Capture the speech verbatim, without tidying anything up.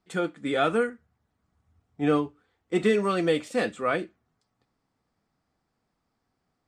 took the other, you know, it didn't really make sense, right?